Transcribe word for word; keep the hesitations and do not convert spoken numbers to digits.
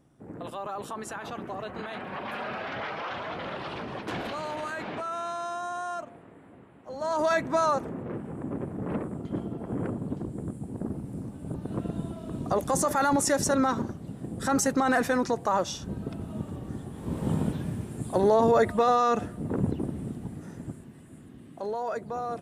الغارة الخامسة عشر طارت معي. الله أكبر الله أكبر. القصف على مصيف سلمى خمسة ثمانية ألفين وثلاثة عشر. الله أكبر الله أكبر.